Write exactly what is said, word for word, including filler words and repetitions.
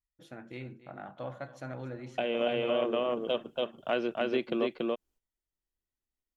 سنتين، فانا اعتبر خدت سنه اولى دي ست ايوه ايوه اللي هو بتاخد عايز اديك اللي هو